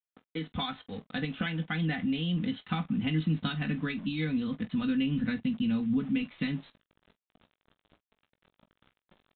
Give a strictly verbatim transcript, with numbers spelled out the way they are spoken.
is possible. I think trying to find that name is tough. I mean, Henderson's not had a great year, and you look at some other names that I think, you know, would make sense.